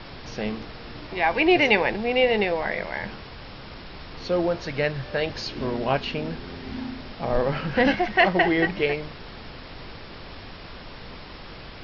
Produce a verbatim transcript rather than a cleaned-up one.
Same. Yeah, we need a new one. We need a new WarioWare. So once again, thanks for watching our, our weird game.